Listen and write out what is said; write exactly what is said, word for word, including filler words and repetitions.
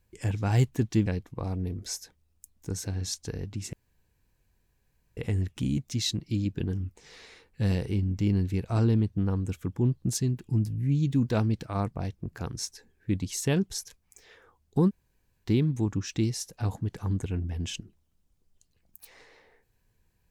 erweiterte Welt wahrnimmst, das heißt diese energetischen Ebenen, in denen wir alle miteinander verbunden sind und wie du damit arbeiten kannst, für dich selbst und dem, wo du stehst, auch mit anderen Menschen.